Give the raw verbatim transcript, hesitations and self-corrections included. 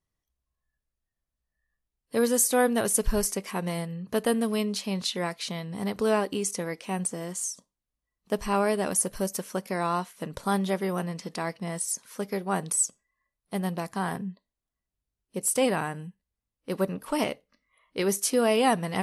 There was a storm that was supposed to come in, but then the wind changed direction and it blew out east over Kansas. The power that was supposed to flicker off and plunge everyone into darkness flickered once, and then back on. It stayed on. It wouldn't quit. It was two a.m. and